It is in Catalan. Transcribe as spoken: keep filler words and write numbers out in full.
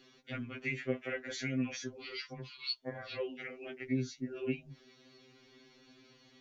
Tanmateix va fracassar en els seus esforços per resoldre la crisi de l'Índia.